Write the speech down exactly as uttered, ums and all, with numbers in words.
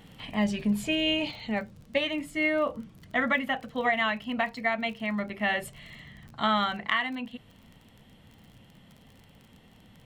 As you can see, in a bathing suit. Everybody's at the pool right now. I came back to grab my camera because um, Adam and Kate